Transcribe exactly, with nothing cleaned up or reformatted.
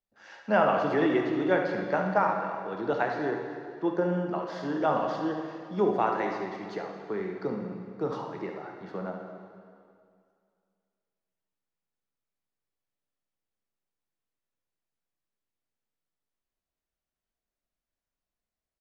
那样老师觉得也有点儿挺尴尬的。我觉得还是多跟老师，让老师诱发他一些去讲，会更更好一点吧？你说呢？